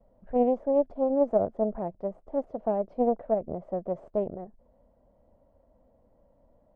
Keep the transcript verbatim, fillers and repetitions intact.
previously obtained results in practice testify to the correctness of this statement.